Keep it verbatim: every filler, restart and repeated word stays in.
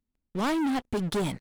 Why not begin?